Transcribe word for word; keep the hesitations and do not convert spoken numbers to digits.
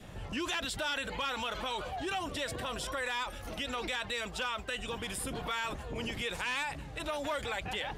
You got to start at the bottom of the pole. You don't just come straight out, get no goddamn job and think you're gonna be the supervisor when you get hired. It don't work like that.